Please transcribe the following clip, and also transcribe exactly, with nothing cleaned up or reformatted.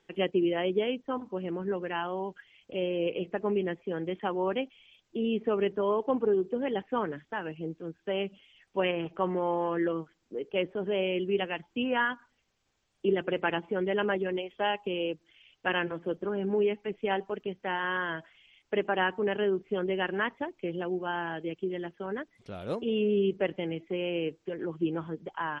la creatividad de Jason, pues hemos logrado eh, esta combinación de sabores y sobre todo con productos de la zona, ¿sabes? Entonces, pues como los quesos de Elvira García y la preparación de la mayonesa, que para nosotros es muy especial porque está preparada con una reducción de garnacha, que es la uva de aquí de la zona, claro, y pertenece los vinos a,